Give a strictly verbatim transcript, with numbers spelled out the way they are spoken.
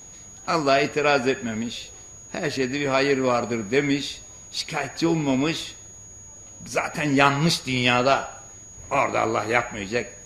Allah itiraz etmemiş. Her şeyde bir hayır vardır demiş. Şikayetçi olmamış. Zaten yanmış dünyada. Orada Allah yapmayacak.